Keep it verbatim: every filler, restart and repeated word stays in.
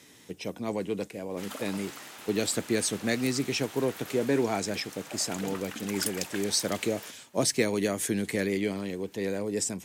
hogy csak na, vagy oda kell valamit tenni, hogy azt a piacot megnézik, és akkor ott, aki a beruházásokat kiszámolgatja, nézegeti, összerakja, az kell, hogy a főnök elé egy olyan anyagot tegye le, hogy ezt nem